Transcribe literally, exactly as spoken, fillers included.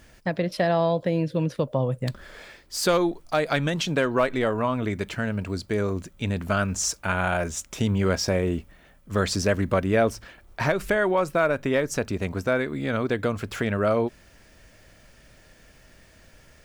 Happy to chat all things women's football with you. So I, I mentioned there, rightly or wrongly, the tournament was billed in advance as Team U S A versus everybody else. How fair was that at the outset, do you think? Was that, you know, they're going for three in a row?